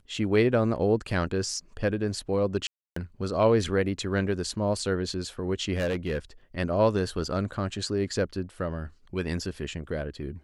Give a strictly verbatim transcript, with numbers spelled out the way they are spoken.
She waited on the old countess, petted and spoiled the children, was always ready to render the small services for which she had a gift, and all this was unconsciously accepted from her with insufficient gratitude.